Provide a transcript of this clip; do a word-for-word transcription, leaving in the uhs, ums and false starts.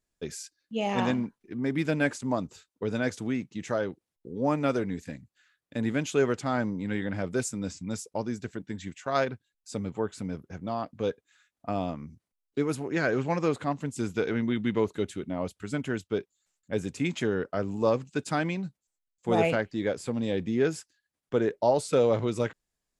place. Yeah. And then maybe the next month or the next week, you try one other new thing. And eventually over time, you know, you're going to have this and this and this, all these different things you've tried. Some have worked, some have, have not. But um, it was, yeah, it was one of those conferences that, I mean, we, we both go to it now as presenters, but as a teacher, I loved the timing for right. the fact that you got so many ideas. But it also, I was like,